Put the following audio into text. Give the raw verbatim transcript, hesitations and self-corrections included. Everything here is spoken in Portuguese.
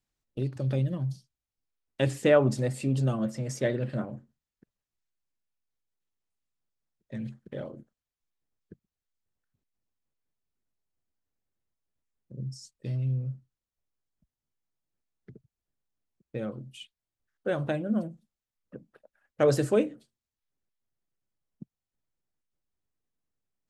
Eita, não tá indo, não. É Feld, né? Field não, é sem esse L no final. Stenfeld. Stenfeld. Ué, não tá indo, não. Pra você foi?